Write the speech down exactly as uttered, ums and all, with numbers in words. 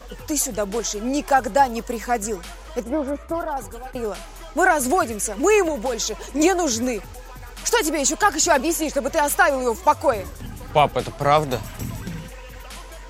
Ты сюда больше никогда не приходил. Я тебе уже сто раз говорила. Мы разводимся, мы ему больше не нужны. Что тебе еще, как еще объяснить, чтобы ты оставил его в покое? Пап, это правда?